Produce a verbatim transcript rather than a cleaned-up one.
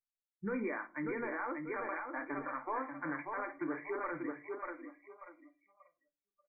No hi ha, en general, cap estat en repòs en estar d'activació per activació per activació.